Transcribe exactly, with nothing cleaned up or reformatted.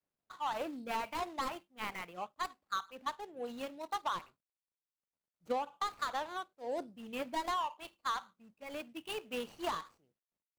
হয় ladder like ম্যানারে, অর্থাৎ ধাপে ধাপে মইয়ের মতো বাড়ে। জ্বরটা সাধারণত দিনের বেলা অপেক্ষা বিকেলের দিকেই বেশি আসে।